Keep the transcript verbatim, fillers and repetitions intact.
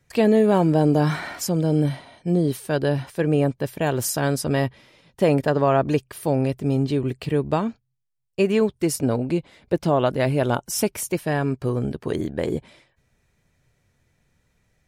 Ska jag nu använda som den nyfödde förmente frälsaren som är tänkt att vara blickfånget i min julkrubba? Idiotiskt nog betalade jag hela sextiofem pund på eBay.